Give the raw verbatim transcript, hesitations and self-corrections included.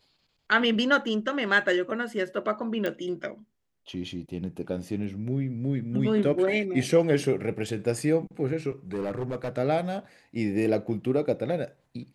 A mí vino tinto me mata. Yo conocí a Estopa con vino tinto. Sí, sí, tiene te- canciones muy, muy, muy Muy tops y buenas. son eso, representación, pues eso, de la rumba catalana y de la cultura catalana. Y